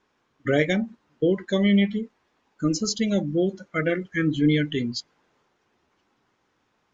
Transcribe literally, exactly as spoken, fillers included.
Dragon boat community consisting of both adult and junior teams.